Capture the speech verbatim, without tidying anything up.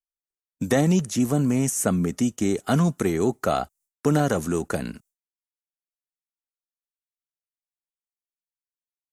दैनिक जीवन में सम्मिति के अनुप्रयोग का पुनरावलोकन।